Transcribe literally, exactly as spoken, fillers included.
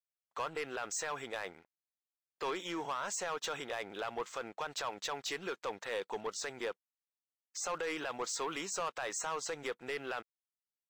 Có nên làm ét e o hình ảnh? Tối ưu hóa ét e o cho hình ảnh là một phần quan trọng trong chiến lược tổng thể của một doanh nghiệp. Sau đây là một số lý do tại sao doanh nghiệp nên làm